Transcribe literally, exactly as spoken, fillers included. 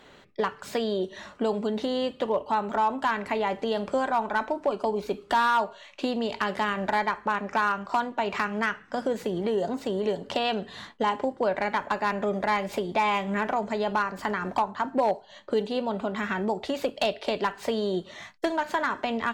หลักสี่ลงพื้นที่ตรวจความพร้อมการขยายเตียงเพื่อรองรับผู้ป่วยโควิด สิบเก้า ที่มีอาการระดับปานกลางค่อนไปทางหนักก็คือสีเหลืองสีเหลืองเข้มและผู้ป่วยระดับอาการรุนแรงสีแดงณโรงพยาบาลสนามกองทัพบกพื้นที่มณฑลทหารบกที่สิบเอ็ดเขตหลักสี่ซึ่งลักษณะเป็น